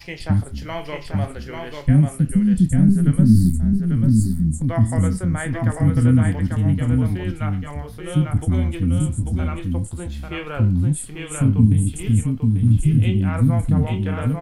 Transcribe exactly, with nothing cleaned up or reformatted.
Toshkent shahri Chilonzor tumanida joylashgan manzilimiz manzilimiz Xudo xolasa mayda kalom tilidan bo'ladigan bo'lsangiz rahmatli bugungi bugungi to'qqizinchi fevral to'rtinchi yil yigirma to'rtinchi yil eng arzon kalomkalar